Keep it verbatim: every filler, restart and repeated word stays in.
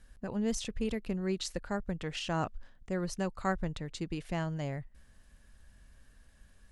But when Mister Peterkin reached the carpenter's shop, there was no carpenter to be found there.